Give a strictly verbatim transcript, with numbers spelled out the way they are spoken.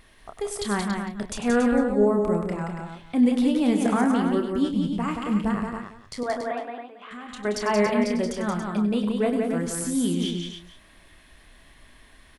This time, a terrible war broke out, and the king and his army were beaten back and back, till at length they had to retire into the town and make ready for a siege.